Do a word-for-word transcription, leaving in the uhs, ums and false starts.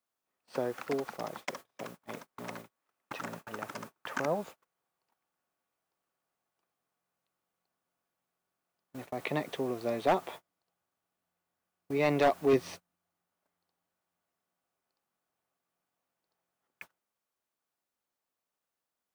So four, five, six, seven, eight, nine, ten, eleven, twelve. And if I connect all of those up, we end up with